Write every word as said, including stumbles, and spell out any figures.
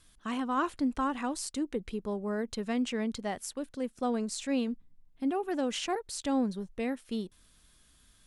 I have often thought how stupid people were to venture into that swiftly flowing stream and over those sharp stones with bare feet.